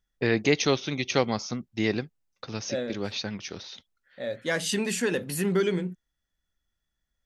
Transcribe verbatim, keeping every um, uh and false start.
Ee, geç olsun güç olmasın diyelim. Klasik bir Evet. başlangıç olsun. Evet. Ya şimdi şöyle bizim bölümün